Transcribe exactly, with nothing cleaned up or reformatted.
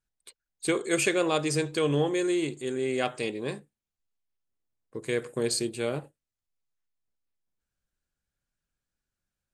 Se eu, eu chegando lá dizendo teu nome, ele, ele atende, né? Porque é conhecido já.